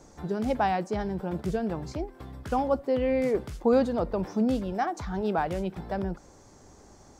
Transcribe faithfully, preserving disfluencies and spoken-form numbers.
도전해봐야지 하는 그런 도전 정신? 그런 것들을 보여주는 어떤 분위기나 장이 마련이 됐다면